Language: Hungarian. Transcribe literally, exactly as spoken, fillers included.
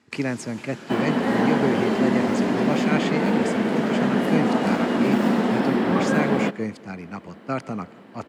kilencvenkettő egy, jövő hét legyen az olvasásé, egészen pontosan a könyvtáraké, mert hogy országos könyvtári napot tartanak a